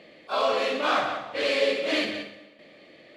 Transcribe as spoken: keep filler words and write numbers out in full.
Olimar, begin!